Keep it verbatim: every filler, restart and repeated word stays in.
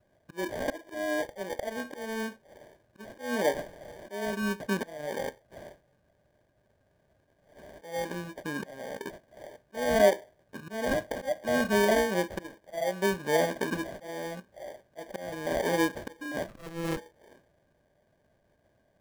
with everything and everything within it, fully combative. Fully combative. But when I cut my hair, which is sadly going to be fun, that's why I'm not really putting my food